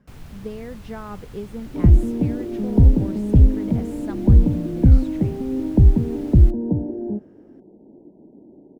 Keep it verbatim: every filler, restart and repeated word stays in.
Their job isn't as spiritual or sacred as someone in ministry.